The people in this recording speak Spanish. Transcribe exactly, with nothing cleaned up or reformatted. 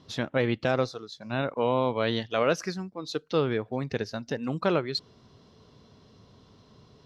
solucion- evitar o solucionar. Oh, vaya. La verdad es que es un concepto de videojuego interesante. Nunca lo había